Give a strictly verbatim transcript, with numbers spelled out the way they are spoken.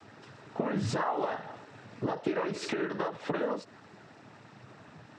Cruzá-la. Lateral esquerda, França.